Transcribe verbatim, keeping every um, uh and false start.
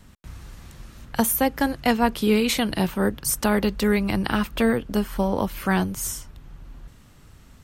A second evacuation effort started during and after the fall of France.